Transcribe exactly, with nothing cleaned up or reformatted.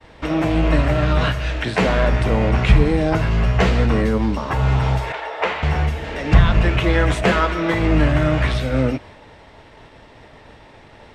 Now, 'cause I don't care anymore. And nothing can stop me now, 'cause I'm